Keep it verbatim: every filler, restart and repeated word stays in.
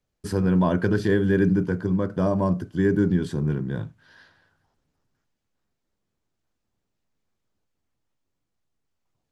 Sanırım arkadaş evlerinde takılmak daha mantıklıya dönüyor sanırım ya.